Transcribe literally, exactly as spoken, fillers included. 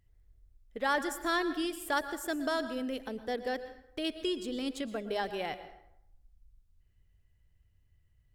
राजस्थान गी सत्त संभागें दे अंतर्गत तेत्ती जि'लें च बंडेआ गेआ ऐ।